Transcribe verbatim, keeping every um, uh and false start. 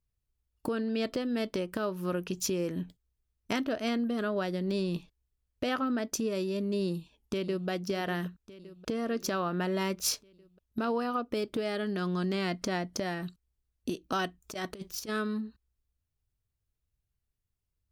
kun mitte medde ka obuto ki cel ento en bene owaco ni peko ma tye iye ni tedo bajada tero cawa malac ma weko pe twero nongone ata ata i ot cato cam.